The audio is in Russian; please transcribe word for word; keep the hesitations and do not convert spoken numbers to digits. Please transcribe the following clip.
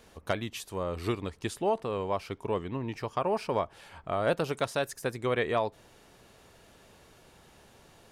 количество жирных кислот в вашей крови, ну, ничего хорошего. Это же касается, кстати говоря, и алкоголя.